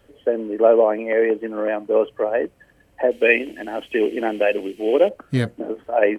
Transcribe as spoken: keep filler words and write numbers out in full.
and the low-lying areas in and around Bells Parade have been and are still inundated with water. Yep. As I say,